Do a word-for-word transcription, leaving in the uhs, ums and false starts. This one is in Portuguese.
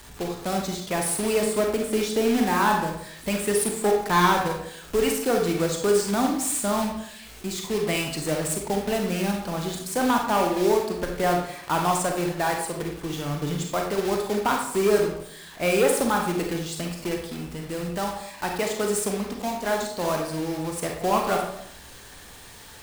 importante de que a sua e a sua tem que ser exterminada, tem que ser sufocada. Por isso que eu digo, as coisas não são excludentes, elas se complementam. A gente não precisa matar o outro para ter a, a nossa verdade sobrepujando. A gente pode ter o outro como parceiro. É essa uma vida que a gente tem que ter aqui, entendeu? Então, aqui as coisas são muito contraditórias. Ou você é contra